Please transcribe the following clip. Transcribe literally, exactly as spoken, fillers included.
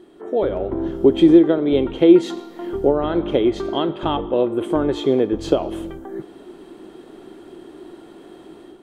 coil, which is either going to be encased or uncased on top of the furnace unit itself.